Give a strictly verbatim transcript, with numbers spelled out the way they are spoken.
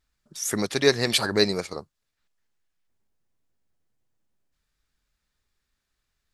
في ماتيريال هي مش عجباني مثلا.